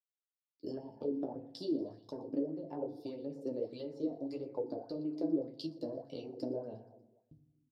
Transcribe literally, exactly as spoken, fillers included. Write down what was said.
La eparquía comprende a los fieles de la Iglesia Greco-Católica Melquita en Canadá.